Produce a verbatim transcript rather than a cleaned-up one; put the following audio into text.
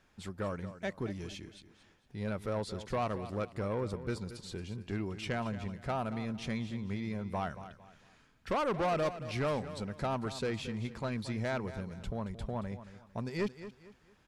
regarding equity issues. The N F L says Trotter was let go as a business decision due to a challenging economy and changing media environment. Trotter brought up Jones in a conversation he claims he had with him in twenty twenty on the issue